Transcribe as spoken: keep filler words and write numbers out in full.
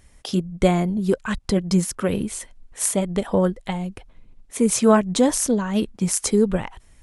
"Kid Dan, you utter disgrace," said the old hag, "since you are just like these two brats."